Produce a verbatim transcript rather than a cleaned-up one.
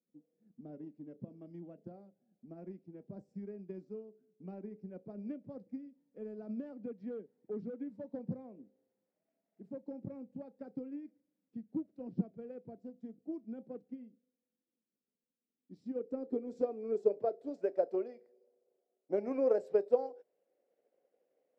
Marie qui n'est pas Mami Wata, Marie qui n'est pas sirène des eaux, Marie qui n'est pas n'importe qui, elle est la mère de Dieu. Aujourd'hui, il faut comprendre. Il faut comprendre, toi, catholique, qui coupe ton chapelet parce que tu écoutes n'importe qui. Ici, autant que nous sommes, nous ne sommes pas tous des catholiques, mais nous nous respectons.